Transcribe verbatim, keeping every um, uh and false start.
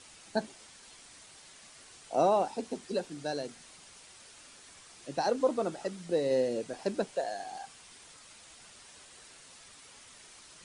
اه، حته تقيله في البلد. انت عارف برضه انا بحب بحب أت-